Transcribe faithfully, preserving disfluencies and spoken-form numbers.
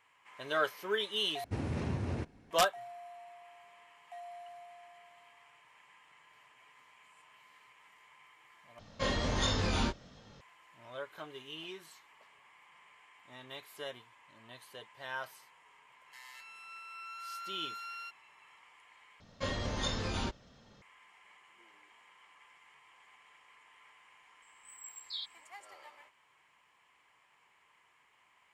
And there are three E's. But well, there come the E's. And next said and next said pass. Steve.